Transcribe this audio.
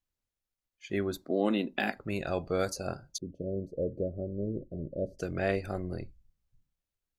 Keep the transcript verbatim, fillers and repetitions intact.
She was born in Acme, Alberta, to James Edgar Hunley and Esther May Hunley.